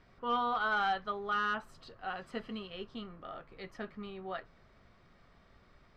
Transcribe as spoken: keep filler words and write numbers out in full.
Well, uh, the last uh, Tiffany Aching book, it took me, what,